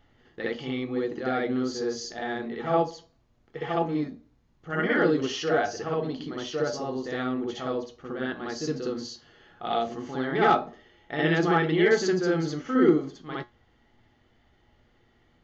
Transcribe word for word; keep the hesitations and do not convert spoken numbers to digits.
that came with the diagnosis, and it helps. It helped me primarily with stress. It helped me keep my stress levels down, which helps prevent my symptoms uh, from flaring up. And as my Meniere symptoms improved, my